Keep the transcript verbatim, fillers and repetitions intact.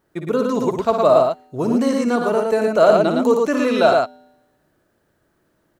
ಇಬ್ರದ್ದು ಹುಟ್ಟುಹಬ್ಬ ಒಂದೇ ದಿನ ಬರುತ್ತೆ ಅಂತ ನಂಗೆ ಗೊತ್ತಿರ್ಲಿಲ್ಲ.